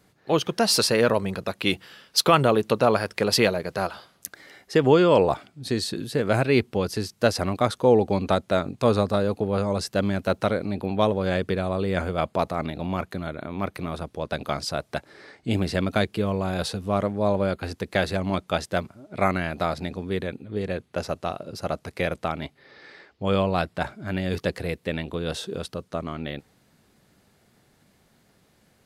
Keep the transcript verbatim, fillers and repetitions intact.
Olisiko tässä se ero, minkä takia skandaalit on tällä hetkellä siellä eikä täällä? Se voi olla. Siis se vähän riippuu. Että siis tässähän on kaksi koulukuntaa, että toisaalta joku voi olla sitä mieltä, että tar- niin kuin valvoja ei pidä olla liian hyvää pataa niin kuin markkinaosapuolten kanssa, että ihmisiä me kaikki ollaan, ja jos se valvoja, joka sitten käy siellä moikkaa sitä raneen taas niin kuin viidestä kertaa, niin voi olla, että hän ei ole yhtä kriittinen kuin jos, jos totta noin, niin